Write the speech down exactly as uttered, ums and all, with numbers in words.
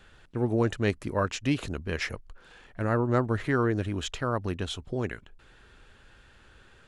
They were going to make the archdeacon a bishop, and I remember hearing that he was terribly disappointed.